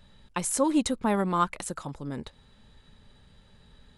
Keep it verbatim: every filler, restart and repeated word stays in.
I saw he took my remark as a compliment.